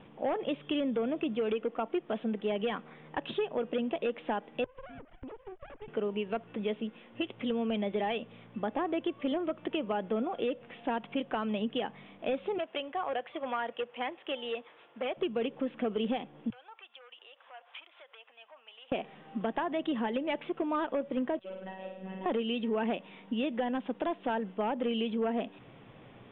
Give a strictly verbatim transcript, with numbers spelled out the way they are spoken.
On screen दोनों की जोड़ी को काफी पसंद किया गया। अक्षय और प्रियंका एक साथ करोगी वक्त जैसी हिट फिल्मों में नजर आए। बता दें कि फिल्म वक्त के बाद दोनों एक साथ फिर काम नहीं किया। ऐसे में प्रियंका और अक्षय कुमार के फैंस के लिए बहुत ही बड़ी खुशखबरी है। दोनों की जोड़ी एक बार फिर से देखने को मिली है। बता दें कि हाल ही में अक्षय कुमार और प्रियंका रिलीज हुआ है। ये गाना सत्रह साल बाद रिलीज हुआ है।